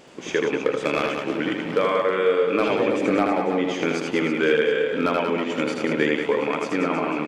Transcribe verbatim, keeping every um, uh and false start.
și el un personaj public, dar n-am avut, n-am avut niciun schimb de, n-am avut niciun schimb de informații, n-am